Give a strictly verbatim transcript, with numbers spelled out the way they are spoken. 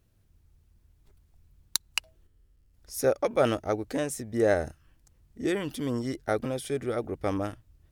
Sɛ ɔba no agokansi bia, yɛrentumi nyi agona so aduru agorpama.